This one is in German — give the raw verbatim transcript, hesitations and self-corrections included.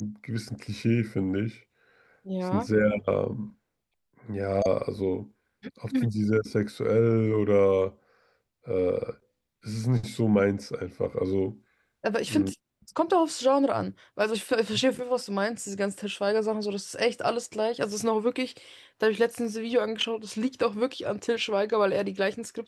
gewissen Klischee, finde ich. Sind Ja. sehr, ähm ja, also, oft sind sie sehr sexuell oder, äh, es ist nicht so meins einfach. Also, Aber ich finde, hm, es kommt auch aufs Genre an. Also ich, ver- ich verstehe, auf jeden Fall, was du meinst, diese ganzen Til Schweiger-Sachen, so, das ist echt alles gleich. Also es ist noch wirklich, da habe ich letztens ein Video angeschaut, das liegt auch wirklich an Til Schweiger, weil er die gleichen Skripte